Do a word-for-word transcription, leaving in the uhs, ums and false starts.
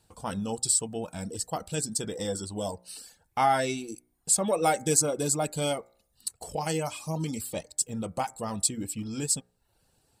quite noticeable, and it's quite pleasant to the ears as well. I somewhat like there's a there's like a choir humming effect in the background too if you listen.